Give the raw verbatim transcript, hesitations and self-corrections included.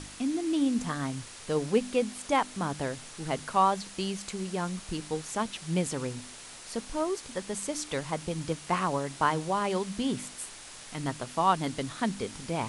In the meantime, the wicked stepmother, who had caused these two young people such misery, supposed that the sister had been devoured by wild beasts, and that the fawn had been hunted to death.